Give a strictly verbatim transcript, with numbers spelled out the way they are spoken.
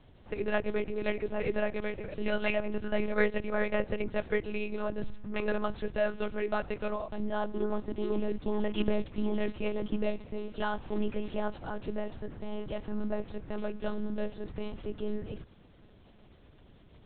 So इधर आके बैठी हुई लड़के सारे इधर आके बैठे हुए like I mean this is like university where you guys sitting separately you know just mingle amongst yourselves और थोड़ी बातें करो पंजाब यूनिवर्सिटी में लड़कियां लगी बैठती हैं लड़के लगी बैठते हैं क्लास से निकल के आप आके बैठ सकते हैं कैफे में बैठ सकते हैं बैकग्राउंड में बैठ सकते हैं लेकिन